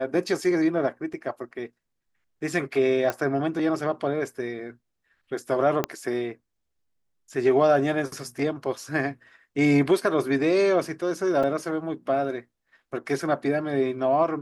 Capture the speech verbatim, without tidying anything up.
De hecho, sigue viendo la crítica porque dicen que hasta el momento ya no se va a poder este, restaurar lo que se, se llegó a dañar en esos tiempos. Y busca los videos y todo eso y la verdad se ve muy padre, porque es una pirámide enorme